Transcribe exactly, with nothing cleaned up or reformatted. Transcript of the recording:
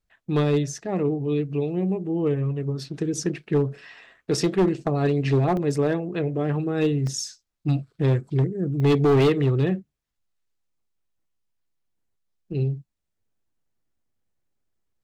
Mas, cara, o Leblon é uma boa, é um negócio interessante, porque eu, eu sempre ouvi falarem de lá, mas lá é um, é um bairro mais hum, é, como é? Meio boêmio, né? Hum,